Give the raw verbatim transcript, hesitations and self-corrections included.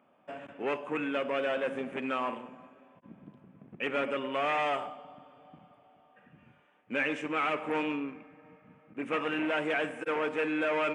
وكل ضلالة في النار. عباد الله، نعيش معكم بفضل الله عز وجل